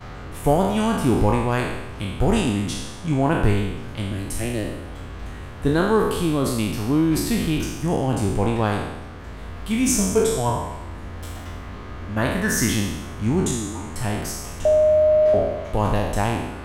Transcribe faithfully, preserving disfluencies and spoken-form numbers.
Finding your ideal body weight and body image you want to be and maintain it. The number of kilos you need to lose to hit your ideal body weight. Give yourself a time. Make a decision you will do what it takes by that date.